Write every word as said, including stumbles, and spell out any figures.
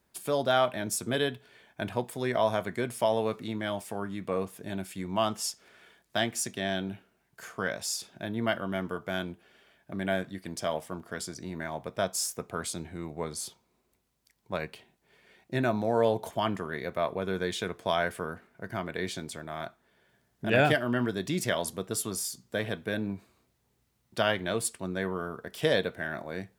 filled out and submitted, and hopefully I'll have a good follow-up email for you both in a few months. Thanks again, Chris. And you might remember Ben, I mean, I, you can tell from Chris's email, but that's the person who was like in a moral quandary about whether they should apply for accommodations or not. And yeah. I can't remember the details, but this was, they had been diagnosed when they were a kid, apparently.